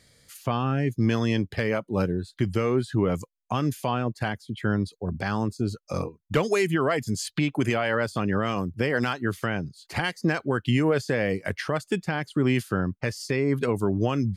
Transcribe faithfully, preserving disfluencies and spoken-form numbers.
five million pay-up letters to those who have unfiled tax returns or balances owed. Don't waive your rights and speak with the I R S on your own. They are not your friends. Tax Network U S A, a trusted tax relief firm, has saved over one